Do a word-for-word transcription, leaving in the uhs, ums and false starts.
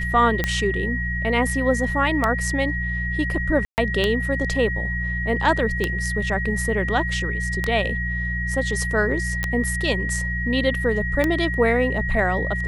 fond of shooting, and as he was a fine marksman, he could provide game for the table and other things which are considered luxuries today, such as furs and skins needed for the primitive wearing apparel of the